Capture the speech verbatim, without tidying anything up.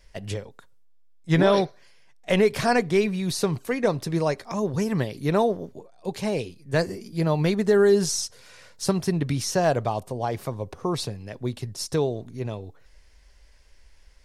that joke, you know, right. And it kind of gave you some freedom to be like, oh, wait a minute, you know, okay, that, you know, maybe there is something to be said about the life of a person that we could still, you know,